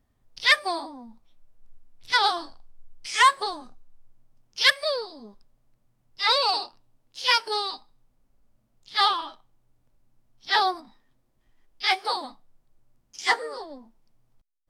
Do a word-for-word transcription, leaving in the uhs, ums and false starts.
Apple. Apple. Apple. Apple. Oh. Apple. Oh. Oh. Apple. Apple.